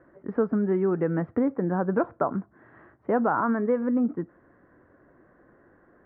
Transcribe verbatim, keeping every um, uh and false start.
Så som du gjorde med spriten, du hade bråttom. Så jag bara, ja ah, men det är väl inte...